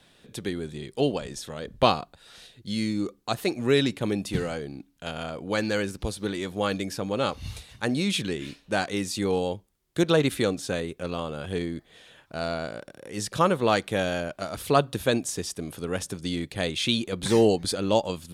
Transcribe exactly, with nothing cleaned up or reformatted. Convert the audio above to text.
to be with you, always, right? But you, I think, really come into your own uh, when there is the possibility of winding someone up. And usually that is your good lady fiancée, Alana, who uh, is kind of like a, a flood defence system for the rest of the U K. She absorbs a lot of